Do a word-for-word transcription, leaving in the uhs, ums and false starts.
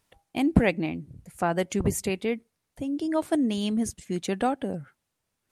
And pregnant, the father to be stated, thinking of a name his future daughter.